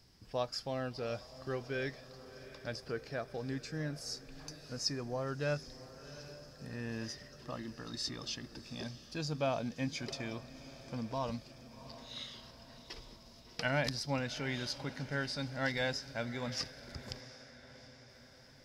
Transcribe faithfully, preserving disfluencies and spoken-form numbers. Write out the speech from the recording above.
Fox farms uh, grow big. I just put a cap full of nutrients. Let's see, the water depth is, probably can barely see, I'll shake the can, just about an inch or two from the bottom. Alright, I just wanted to show you this quick comparison. Alright guys, have a good one.